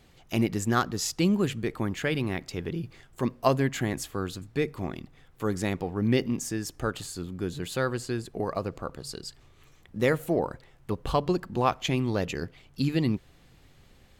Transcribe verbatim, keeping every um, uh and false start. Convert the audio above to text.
and it does not distinguish Bitcoin trading activity from other transfers of Bitcoin, for example, remittances, purchases of goods or services, or other purposes. Therefore, the public blockchain ledger, even in